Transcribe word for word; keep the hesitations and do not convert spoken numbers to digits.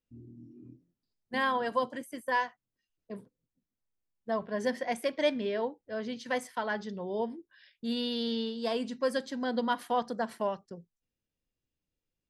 Não, eu vou precisar. eu- Não, o prazer é sempre é meu. A gente vai se falar de novo. E, e aí depois eu te mando uma foto da foto.